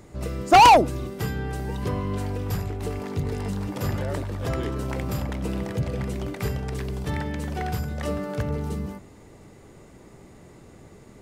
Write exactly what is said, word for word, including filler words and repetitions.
Zo!